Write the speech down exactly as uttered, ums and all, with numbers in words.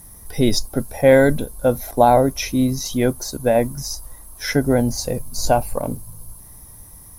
Paste prepared of flour, cheese, yolks of eggs, sugar and saffron.